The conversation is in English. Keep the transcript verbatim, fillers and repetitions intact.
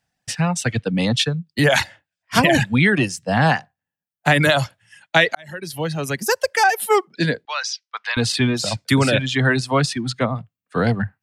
house, like at the mansion. Yeah. How yeah. weird is that? I know. I, I heard his voice. I was like, is that the guy from... And it was. But then as soon as, so, do wanna, as soon as you heard his voice, he was gone forever.